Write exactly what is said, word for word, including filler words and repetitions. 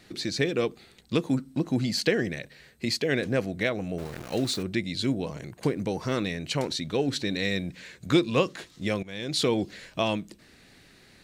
His head up. Look who look who he's staring at. He's staring at Neville Gallimore and Osa Odighizuwa and Quinton Bohanna and Chauncey Golston. And good luck, young man. So um,